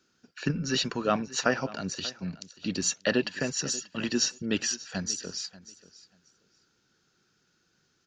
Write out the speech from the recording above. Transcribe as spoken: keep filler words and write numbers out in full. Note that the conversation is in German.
Finden sich im Programm zwei Hauptansichten, die des Edit-Fensters und die des Mix-Fensters.